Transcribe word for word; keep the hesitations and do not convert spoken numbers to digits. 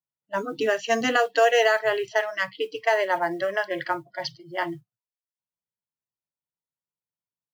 La motivación del autor era realizar una crítica del abandono del campo castellano.